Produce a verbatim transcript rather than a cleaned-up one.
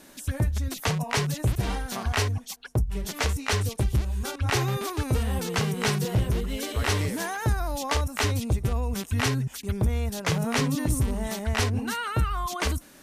Searching for all this time. Can you see it to kill my mind? There it is, there it is. Right now, all the things you're going through, you may not understand. No.